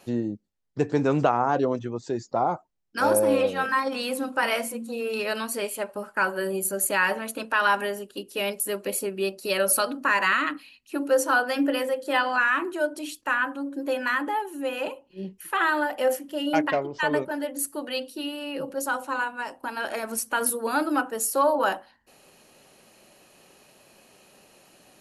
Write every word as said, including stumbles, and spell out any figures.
dependendo da área onde você está. Nossa, É, regionalismo parece que, eu não sei se é por causa das redes sociais, mas tem palavras aqui que antes eu percebia que eram só do Pará, que o pessoal da empresa que é lá de outro estado, que não tem nada a ver, fala. Eu fiquei acabam impactada falando. quando eu descobri que o pessoal falava, quando eh, você está zoando uma pessoa,